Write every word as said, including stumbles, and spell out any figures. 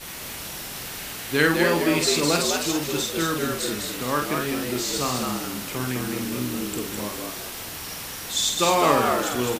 There will be celestial disturbances, darkening the sun and turning the moon to blood. Stars will